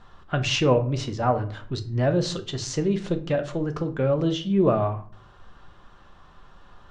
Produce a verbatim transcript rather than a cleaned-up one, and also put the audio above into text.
I'm sure Missus Allen was never such a silly, forgetful little girl as you are."